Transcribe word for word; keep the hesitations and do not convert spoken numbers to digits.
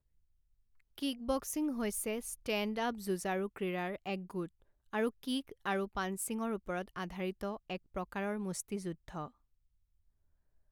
Kickboxing হৈছে stand up যুঁজাৰু ক্ৰীড়াৰ এক গোট আৰু কিক আৰু পাঞ্চিঙৰ ওপৰত আধাৰিত এক প্ৰকাৰৰ মুষ্টিযুদ্ধ।